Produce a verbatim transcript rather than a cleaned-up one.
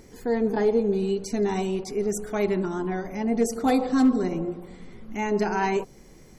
for inviting me tonight. It is quite an honor, and it is quite humbling. And I